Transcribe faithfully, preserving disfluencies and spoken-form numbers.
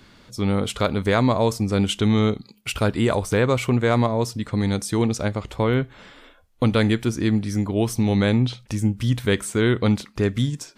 So eine, strahlt eine Wärme aus und seine Stimme strahlt eh auch selber schon Wärme aus und die Kombination ist einfach toll. Und dann gibt es eben diesen großen Moment, diesen Beatwechsel und der Beat